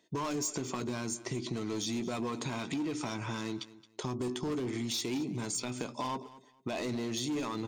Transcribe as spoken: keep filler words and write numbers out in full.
با استفاده از تکنولوژی و با تغییر فرهنگ تا به طور ریشه‌ای مصرف آب و انرژی آنها